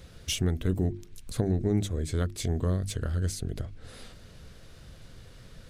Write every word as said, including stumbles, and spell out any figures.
주시면 되고 선곡은 저희 제작진과 제가 하겠습니다.